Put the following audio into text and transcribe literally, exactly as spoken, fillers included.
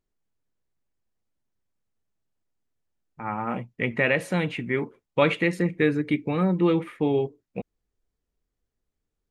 Ah, é interessante, viu? Pode ter certeza que quando eu for